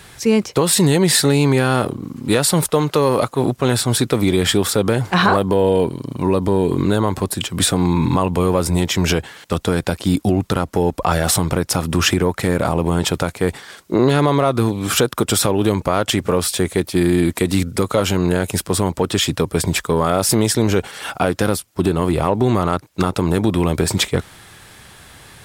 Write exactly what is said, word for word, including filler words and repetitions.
chcieť? To si nemyslím, ja, ja som v tomto, ako úplne som si to vyriešil v sebe, lebo, lebo nemám pocit, že by som mal bojovať s niečím, že toto je taký ultrapop a ja som predsa v duši rocker alebo niečo také. Ja mám rád všetko, čo sa ľuďom páči, proste, keď, keď ich dokážem nejakým spôsobom potešiť tou pesničkou. A ja si myslím, že aj teraz bude nový album a na, na tom nebudú len pesničky